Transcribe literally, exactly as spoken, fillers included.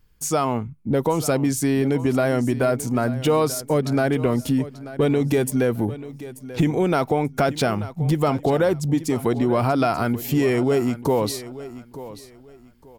sound dem come sabi say no be lion be that, na just ordinary donkey wey no get level. Him owner come catch am, give am correct beating for the wahala and fear wey e cause.